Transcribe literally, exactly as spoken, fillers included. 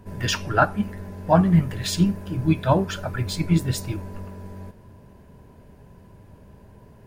L'Esculapi ponen entre cinc i vuit ous a principis d'estiu.